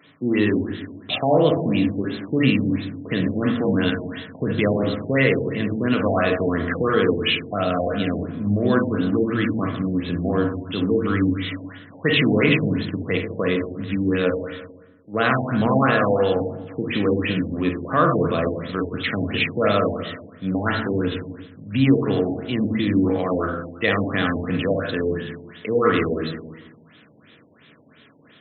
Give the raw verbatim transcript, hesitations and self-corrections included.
is policies that cities can implement to be able to say, incentivize or encourage, uh, you know, more delivery companies and more delivery situations to take place via last mile situations with cargo bikes versus trying to shove massive vehicles into our downtown congested areas.